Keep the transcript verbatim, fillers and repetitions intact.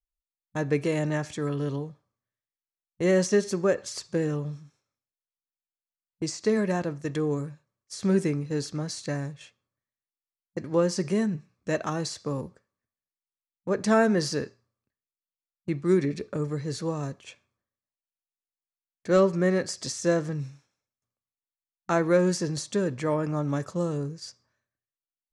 I began after a little. Yes, it's a wet spell. He stared out of the door, smoothing his mustache. It was again that I spoke. What time is it? He brooded over his watch. Twelve minutes to seven. I rose and stood, drawing on my clothes.